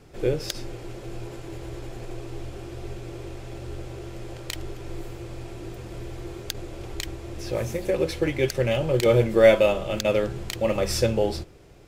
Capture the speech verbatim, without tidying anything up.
this. So I think that looks pretty good for now. I'm going to go ahead and grab uh, another one of my symbols